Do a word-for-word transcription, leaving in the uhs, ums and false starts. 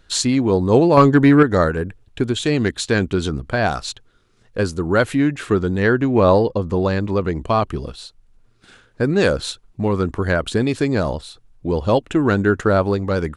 C will no longer be regarded, to the same extent as in the past, as the refuge for the ne'er-do-well of the land-living populace. And this, more than perhaps anything else, will help to render traveling by the